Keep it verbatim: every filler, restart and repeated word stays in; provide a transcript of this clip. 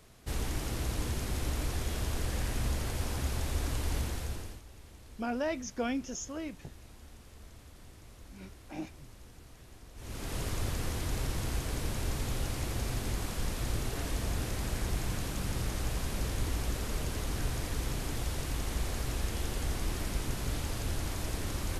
My leg's going to sleep.